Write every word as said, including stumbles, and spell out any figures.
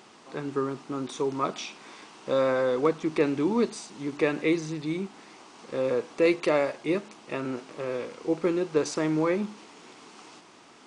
environment so much. Uh, what you can do, it's you can easily uh, take uh, it and uh, open it the same way